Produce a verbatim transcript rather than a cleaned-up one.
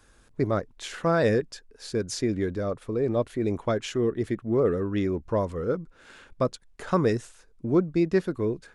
"We might try it," said Celia doubtfully, not feeling quite sure if it were a real proverb, "but cometh would be difficult.